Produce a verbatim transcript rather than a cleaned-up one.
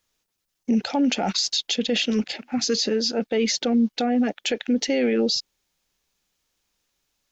In contrast, traditional capacitors are based on dielectric materials.